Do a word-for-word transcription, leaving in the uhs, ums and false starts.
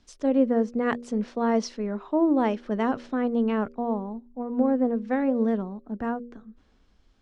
Study those gnats and flies for your whole life without finding out all, or more than a very little, about them.